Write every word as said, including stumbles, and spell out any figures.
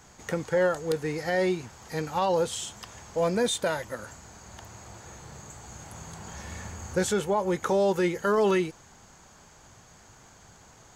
compare it with the A and Alice on this dagger. This is what we call the early